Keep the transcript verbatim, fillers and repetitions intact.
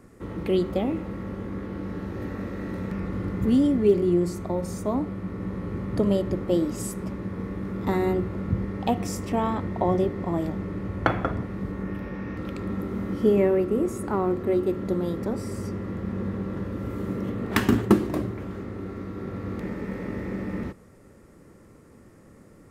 greater. We will use also tomato paste and extra olive oil. Here it is, our grated tomatoes.